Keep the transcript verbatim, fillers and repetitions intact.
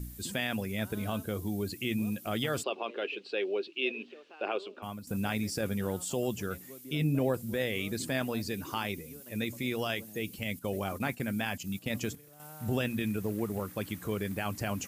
his family, Anthony Hunka, who was in, uh, Yaroslav Hunka, I should say, was in the House of Commons, the ninety-seven-year-old soldier in North Bay. This family's in hiding, and they feel like they can't go out. And I can imagine you can't just blend into the woodwork like you could in downtown Toronto.